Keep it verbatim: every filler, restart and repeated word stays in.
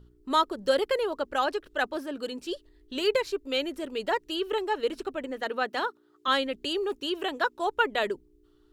మాకు దొరకని ఒక ప్రాజెక్ట్ ప్రపోజల్ గురించి లీడర్షిప్ మేనేజర్ మీద తీవ్రంగా విరుచుకుపడిన తరువాత ఆయన టీంను తీవ్రంగా కోప్పడ్డాడు.